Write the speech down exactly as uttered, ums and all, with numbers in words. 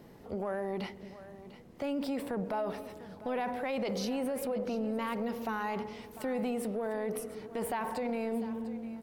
word. Thank you for both. Lord, I pray that Jesus would be magnified through these words this afternoon.